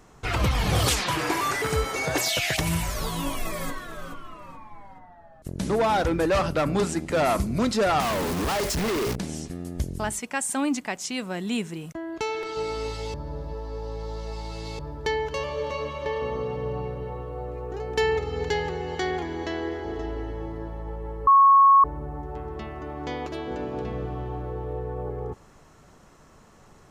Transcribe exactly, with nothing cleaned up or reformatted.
No ar, o melhor da música mundial, Light Hits. Classificação indicativa livre.